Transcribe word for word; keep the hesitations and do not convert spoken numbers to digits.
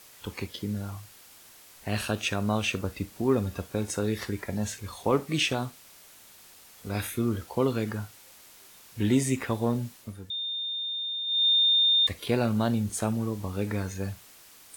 תוקקים אליו. היה אחד שאמר שבטיפול המטפל צריך להיכנס לכל פגישה, ואפילו לכל רגע, בלי זיכרון, ותקל על מה נמצא מולו ברגע הזה.